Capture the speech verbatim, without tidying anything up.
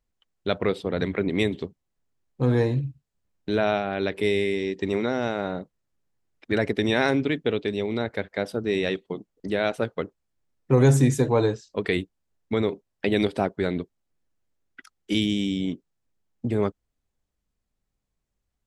la profesora de emprendimiento, Ok. la, la que tenía una, de la que tenía Android, pero tenía una carcasa de iPhone. Ya sabes cuál. Creo que sí sé cuál es. Ok, bueno, ella no estaba cuidando. Y yo no me